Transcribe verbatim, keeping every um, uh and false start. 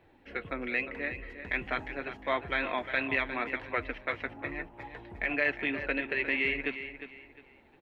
Description में link है। And साथ ही साथ इसको ऑफलाइन ऑफलाइन भी आप मार्केट से परचेस कर सकते हैं। एंड गाइस इसको यूज़ करने का तरीका यही है कि